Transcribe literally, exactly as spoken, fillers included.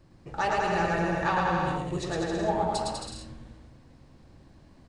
I can have an album which I want.